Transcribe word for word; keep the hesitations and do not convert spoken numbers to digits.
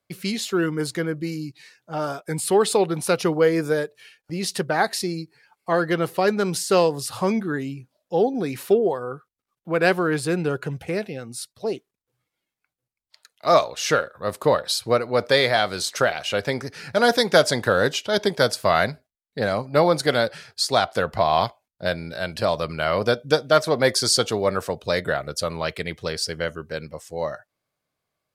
feast room is going to be uh, ensorcelled in such a way that these tabaxi are going to find themselves hungry only for whatever is in their companion's plate. Oh, sure. Of course. What what they have is trash. I think, and I think that's encouraged. I think that's fine. You know, no one's going to slap their paw and, and tell them no. That, that that's what makes this such a wonderful playground. It's unlike any place they've ever been before.